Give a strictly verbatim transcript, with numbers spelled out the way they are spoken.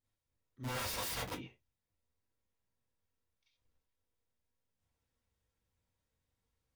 Mississippi.